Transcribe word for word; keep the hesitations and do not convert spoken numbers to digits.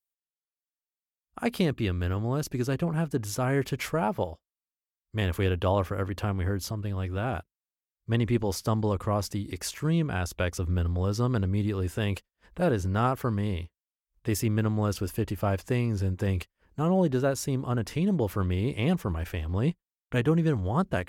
I can't be a minimalist because I don't have the desire to travel. Man, if we had a dollar for every time we heard something like that. Many people stumble across the extreme aspects of minimalism and immediately think, that is not for me. They see minimalists with fifty-five things and think, not only does that seem unattainable for me and for my family, but I don't even want that